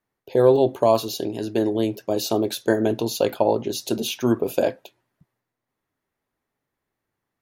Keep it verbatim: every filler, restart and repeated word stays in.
Parallel processing has been linked by some experimental psychologists to the Stroop effect.